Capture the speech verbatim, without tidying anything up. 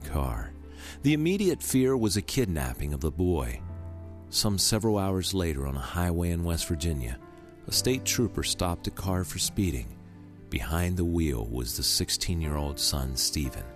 car. The immediate fear was a kidnapping of the boy. Some several hours later on a highway in West Virginia, a state trooper stopped a car for speeding. Behind the wheel was the sixteen-year-old son, Stephen.